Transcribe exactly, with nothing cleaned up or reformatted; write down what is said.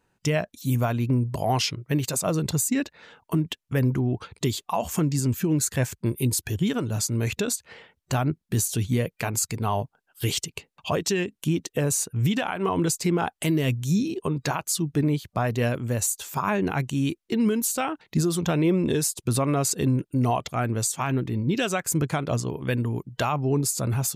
der jeweiligen Branchen. Wenn dich das also interessiert und wenn du dich auch von diesen Führungskräften inspirieren lassen möchtest, dann bist du hier ganz genau richtig. Heute geht es wieder einmal um das Thema Energie und dazu bin ich bei der Westfalen A G in Münster. Dieses Unternehmen ist besonders in Nordrhein-Westfalen und in Niedersachsen bekannt. Also wenn du da wohnst, dann hast